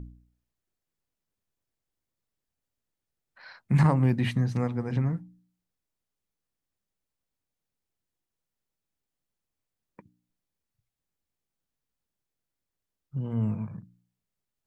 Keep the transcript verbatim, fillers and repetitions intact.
Ne almayı düşünüyorsun arkadaşına? Hmm.